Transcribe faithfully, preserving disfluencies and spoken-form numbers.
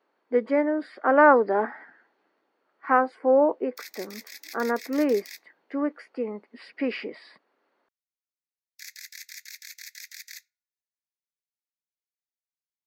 The genus "Alauda" has four extant and at least two extinct species.